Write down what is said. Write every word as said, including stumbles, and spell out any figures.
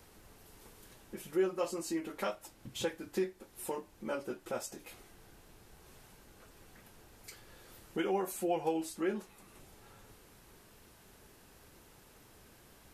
If the drill doesn't seem to cut, check the tip for melted plastic. With our four holes drill,